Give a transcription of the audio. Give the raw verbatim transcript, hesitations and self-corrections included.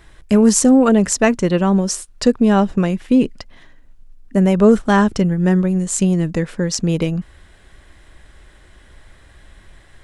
It was so unexpected it almost took me off my feet. Then they both laughed in remembering the scene of their first meeting.